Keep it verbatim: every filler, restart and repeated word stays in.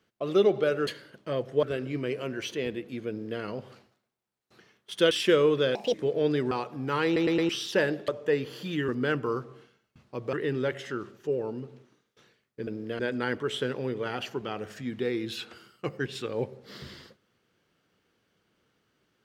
a little better of what than you may understand it even now. Studies show that people only about nine percent what they hear remember about in lecture form, and that nine percent only lasts for about a few days or so.